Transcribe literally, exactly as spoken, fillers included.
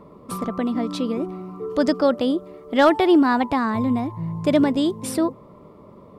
சிறப்பு நிகழ்ச்சியில் புதுக்கோட்டை ரோட்டரி மாவட்ட ஆளுநர் திருமதி சு